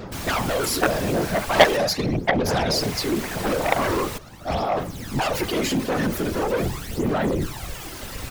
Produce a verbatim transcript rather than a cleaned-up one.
those uh, I'd be asking Miz Addison to you know, our uh, modification plan for the building in writing.